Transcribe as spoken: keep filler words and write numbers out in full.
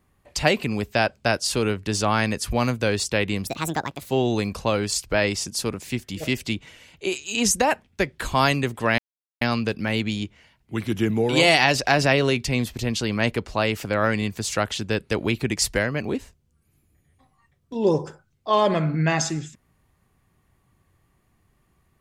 taken with that that sort of design. It's one of those stadiums that hasn't got like the full enclosed space. It's sort of fifty-fifty. Yeah. Is that the kind of ground that maybe we could do more yeah, of? as as A-League teams potentially make a play for their own infrastructure that, that we could experiment with? Look, I'm a massive